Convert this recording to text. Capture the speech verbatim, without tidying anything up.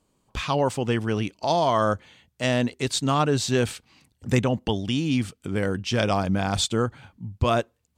powerful they really are. And it's not as if they don't believe their Jedi master, but